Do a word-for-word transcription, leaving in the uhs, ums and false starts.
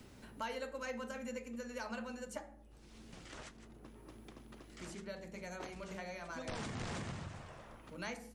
भाई ये लोग को भाई बोचा भी दे दे, कितनी जल्दी हमारे बंदे। अच्छा किसी प्लेयर देखते क्या था भाई, इमोट दिखा गया हमारे को। नाइस